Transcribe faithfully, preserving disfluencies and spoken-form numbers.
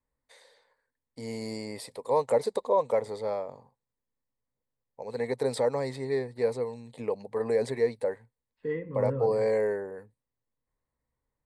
Y si toca bancarse, toca bancarse. O sea, vamos a tener que trenzarnos ahí si llega a ser un quilombo, pero lo ideal sería evitar Sí, no, para de una. poder